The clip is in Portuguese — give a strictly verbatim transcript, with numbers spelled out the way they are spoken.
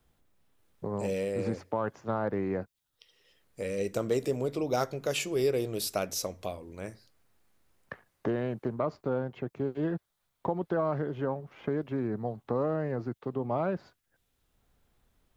Os É, esportes na areia. é, e também tem muito lugar com cachoeira aí no estado de São Paulo, né? Tem, tem bastante aqui. Como tem uma região cheia de montanhas e tudo mais,